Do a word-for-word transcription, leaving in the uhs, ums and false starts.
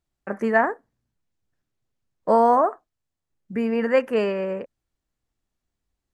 partida o vivir de que